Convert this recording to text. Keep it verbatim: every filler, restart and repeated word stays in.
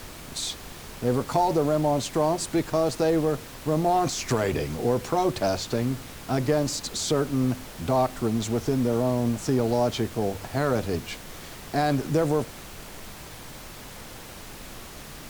They were called the Remonstrants because they were remonstrating or protesting against certain doctrines within their own theological heritage. And there were